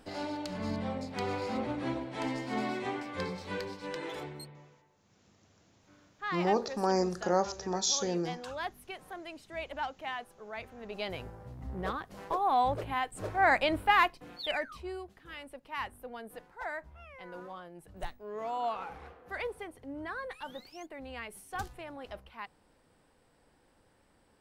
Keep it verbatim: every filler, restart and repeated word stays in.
Мод Майнкрафт машины. Straight about cats right from the beginning. Not all cats purr. In fact, there are two kinds of cats, the ones that purr and the ones that roar. For instance, none of the Pantherniae subfamily of cat